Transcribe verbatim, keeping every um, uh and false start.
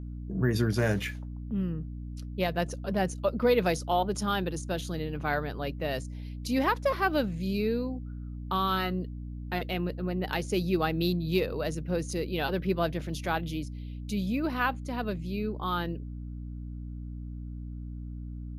razor's edge. Mm. Yeah, that's that's great advice all the time, but especially in an environment like this. Do you have to have a view on, and when I say you, I mean you, as opposed to, you know, other people have different strategies. Do you have to have a view on